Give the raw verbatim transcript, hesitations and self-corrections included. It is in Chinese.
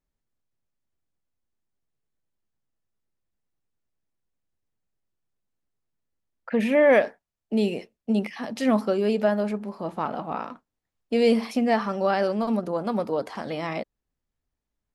可是你你看，这种合约一般都是不合法的话，因为现在韩国爱豆那么多那么多谈恋爱。